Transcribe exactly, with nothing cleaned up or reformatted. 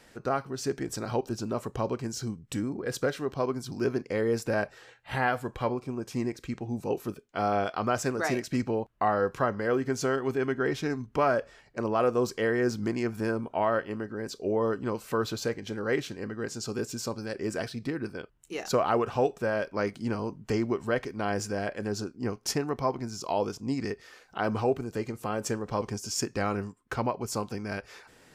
DACA recipients, and I hope there's enough Republicans who do, especially Republicans who live in areas that have Republican Latinx people who vote for, the, uh, I'm not saying Latinx right. people are primarily concerned with immigration, but in a lot of those areas, many of them are immigrants or, you know, first or second generation immigrants. And so this is something that is actually dear to them. Yeah. So I would hope that, like, you know, they would recognize that. And there's a, you know, ten Republicans is all that's needed. I'm hoping that they can find ten Republicans to sit down and come up with something that